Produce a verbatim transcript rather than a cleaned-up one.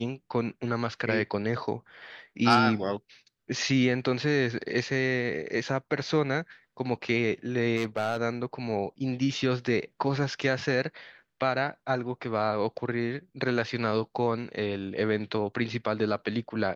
con una máscara de Sí. conejo. Ah, Y wow. sí, entonces ese, esa persona como que le va dando como indicios de cosas que hacer para algo que va a ocurrir relacionado con el evento principal de la película.